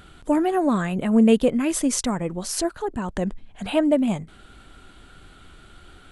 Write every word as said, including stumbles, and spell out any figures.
Form in a line, and when they get nicely started, we'll circle about them and hem them in.